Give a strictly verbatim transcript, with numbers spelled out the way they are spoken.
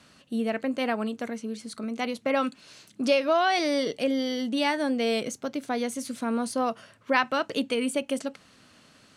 y de repente era bonito recibir sus comentarios. Pero llegó el, el día donde Spotify hace su famoso wrap-up y te dice qué es lo que